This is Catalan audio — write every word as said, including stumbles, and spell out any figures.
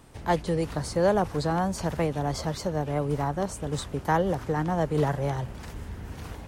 Adjudicació de la posada en servei de la xarxa de veu i dades de l'Hospital La Plana de Vila-real.